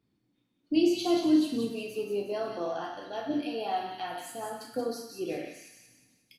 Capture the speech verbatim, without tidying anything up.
Please check which movies will be available at eleven a m at South Coast Theaters.